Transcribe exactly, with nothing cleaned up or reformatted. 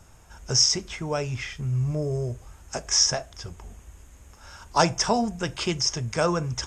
a situation more acceptable. I told the kids to go and